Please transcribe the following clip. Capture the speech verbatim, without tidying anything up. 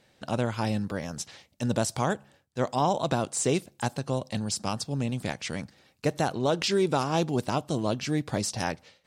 other high-end brands. And the best part? They're all about safe, ethical, and responsible manufacturing. Get that luxury vibe without the luxury price tag.